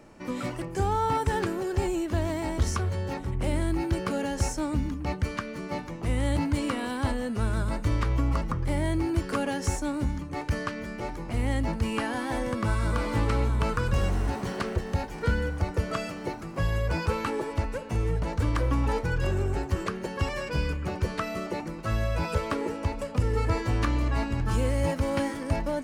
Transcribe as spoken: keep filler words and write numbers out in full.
De todo el universo en mi corazón, en mi alma, en mi corazón, en mi alma. Llevo el